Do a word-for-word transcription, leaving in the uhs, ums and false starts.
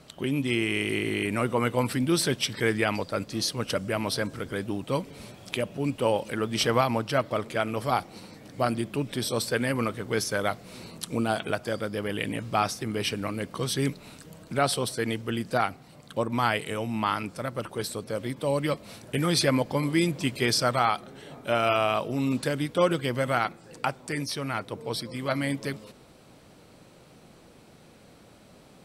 Quindi noi come Confindustria ci crediamo tantissimo, ci abbiamo sempre creduto, che appunto, e lo dicevamo già qualche anno fa, quando tutti sostenevano che questa era una, la terra dei veleni e basta, invece non è così. La sostenibilità ormai è un mantra per questo territorio e noi siamo convinti che sarà eh, un territorio che verrà attenzionato positivamente